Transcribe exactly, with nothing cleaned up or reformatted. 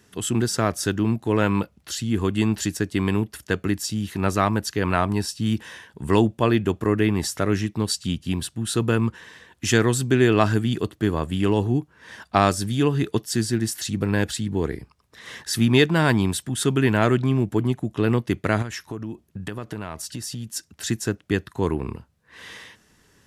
osmdesát sedm kolem tří hodin třicet minut v Teplicích na Zámeckém náměstí vloupali do prodejny starožitností tím způsobem, že rozbili lahví od piva výlohu a z výlohy odcizili stříbrné příbory. Svým jednáním způsobili národnímu podniku Klenoty Praha škodu devatenáct tisíc třicet pět korun.